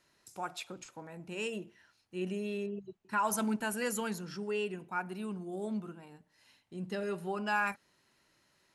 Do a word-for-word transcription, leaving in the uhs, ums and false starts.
esporte que eu te comentei, ele causa muitas lesões no joelho, no quadril, no ombro, né? Então eu vou na